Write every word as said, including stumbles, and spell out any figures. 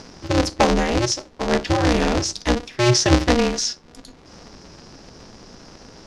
includes ballets, oratorios, and three symphonies.